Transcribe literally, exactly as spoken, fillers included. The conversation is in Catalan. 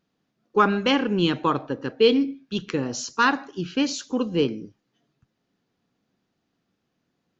Quan Bèrnia porta capell, pica espart i fes cordell.